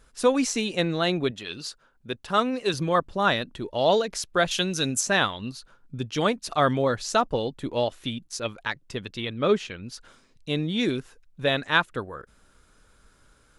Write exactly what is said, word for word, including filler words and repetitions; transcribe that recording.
So we see in languages, the tongue is more pliant to all expressions and sounds, the joints are more supple to all feats of activity and motions, in youth than afterward.